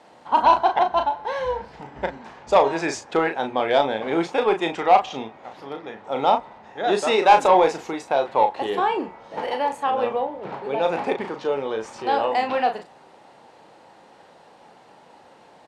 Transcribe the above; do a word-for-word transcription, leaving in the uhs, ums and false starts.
So this is Turid and Marianne. We're still with the introduction. Absolutely. Or not? Yes, you see, absolutely. That's always a freestyle talk that's here. That's fine. That's how you we know? roll. We're not a typical journalist here. No, no, and we're not. A